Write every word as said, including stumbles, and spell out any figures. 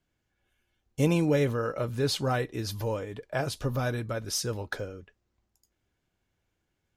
Any waiver of this right is void, as provided by the Civil Code.